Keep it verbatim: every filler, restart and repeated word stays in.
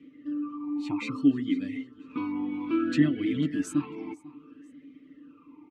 小时候我以为，只要我赢了比赛，